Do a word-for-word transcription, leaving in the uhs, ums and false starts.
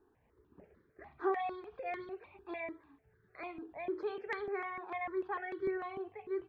Hi, Sammy, and, and, and change my hair, and every time I do anything, it's